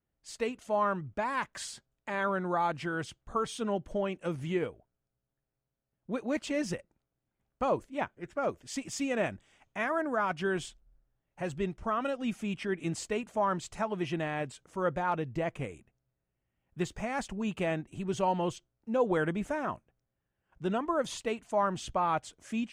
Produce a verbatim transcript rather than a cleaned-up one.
State Farm backs Aaron Rodgers' personal point of view. Wh- which is it? Both. Yeah, it's both. C- CNN. Aaron Rodgers has been prominently featured in State Farm's television ads for about a decade. This past weekend, he was almost nowhere to be found. The number of State Farm spots featured